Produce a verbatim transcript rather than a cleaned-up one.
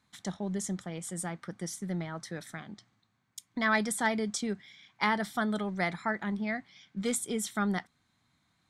to hold this in place as I put this through the mail to a friend. Now I decided to add a fun little red heart on here. This is from that